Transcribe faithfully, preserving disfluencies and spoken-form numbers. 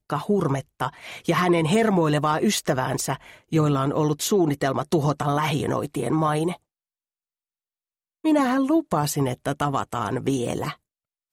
Pekka Hurmetta ja hänen hermoilevaa ystäväänsä, joilla on ollut suunnitelma tuhota lähiönoitien maine. Minähän lupasin, että tavataan vielä.